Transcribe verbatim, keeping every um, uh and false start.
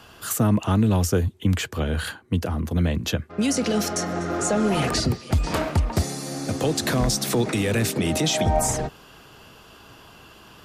Achtsam anhören im Gespräch mit anderen Menschen. Music Loft Song Reaction. Ein Podcast von E R F Media Schweiz.